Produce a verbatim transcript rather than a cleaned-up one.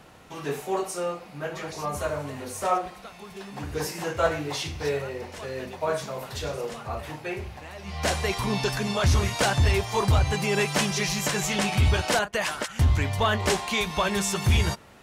de forță, mergem cu lansarea universal, găsiți detaliile și pe, pe pagina oficială a trupei. Realitatea e cruntă când majoritatea e formată din rechin ce riscă zilnic libertatea. Vrei bani? Ok, bani o să vină.